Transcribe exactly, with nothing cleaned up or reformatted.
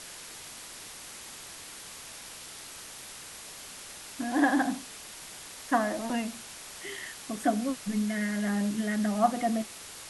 Trời ơi, cuộc sống của mình là là là nó với cái máy